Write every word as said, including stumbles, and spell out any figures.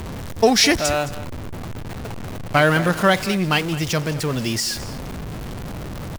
Oh shit! Uh, if I remember correctly, we might need to jump into one of these.